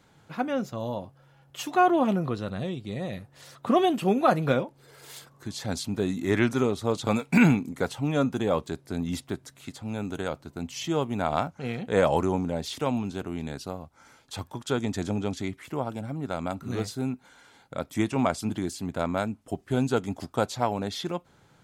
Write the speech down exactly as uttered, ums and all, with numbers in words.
하면서 추가로 하는 거잖아요, 이게. 그러면 좋은 거 아닌가요? 그렇지 않습니다. 예를 들어서 저는 그러니까 청년들의 어쨌든 이십 대 특히 청년들의 어쨌든 취업이나 네. 어려움이나 실업 문제로 인해서 적극적인 재정 정책이 필요하긴 합니다만 그것은 네. 뒤에 좀 말씀드리겠습니다만 보편적인 국가 차원의 실업